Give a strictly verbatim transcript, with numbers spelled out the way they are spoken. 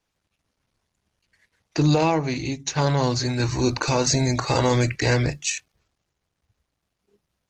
The larvae eat tunnels in the wood, causing economic damage.